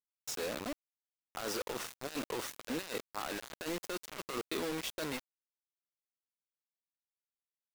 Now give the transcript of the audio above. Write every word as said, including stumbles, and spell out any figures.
אצלנו, אז אופן, אופני העלאת הניצוצות הולכים ומשתנים.